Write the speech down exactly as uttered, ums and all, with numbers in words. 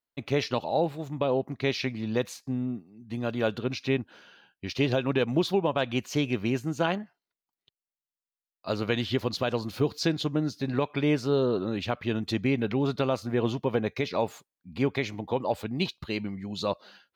Cache noch aufrufen bei Open Caching, die letzten Dinger, die halt drinstehen. Hier steht halt nur, der muss wohl mal bei G C gewesen sein. Also wenn ich hier von zweitausendvierzehn zumindest den Log lese, ich habe hier einen T B in der Dose hinterlassen, wäre super, wenn der Cache auf geocaching punkt com auch für Nicht-Premium-User